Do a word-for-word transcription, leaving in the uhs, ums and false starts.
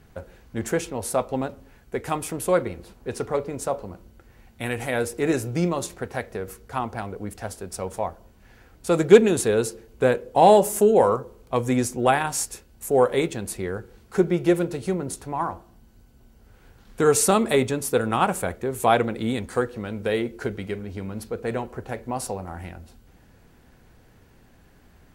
a nutritional supplement that comes from soybeans. It's a protein supplement. And it, has, it is the most protective compound that we've tested so far. So the good news is that all four of these last four agents here could be given to humans tomorrow. There are some agents that are not effective. Vitamin E and curcumin, they could be given to humans, but they don't protect muscle in our hands.